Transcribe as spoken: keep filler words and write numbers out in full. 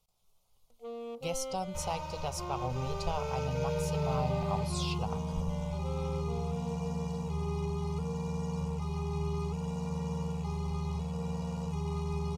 Gestern zeigte das Barometer einen maximalen Ausschlag.